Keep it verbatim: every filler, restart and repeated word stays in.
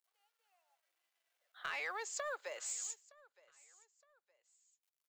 Hire a service. Hire a service.